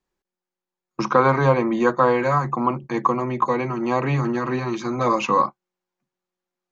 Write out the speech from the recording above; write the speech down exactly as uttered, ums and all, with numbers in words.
Euskal Herriaren bilakaera ekonomikoaren oinarri-oinarrian izan da basoa.